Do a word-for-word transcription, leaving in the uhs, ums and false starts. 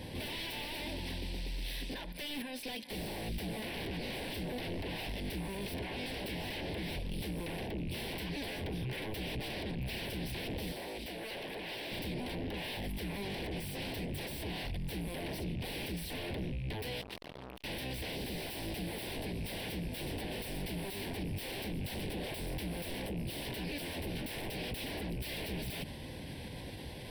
Nothing hurts like you.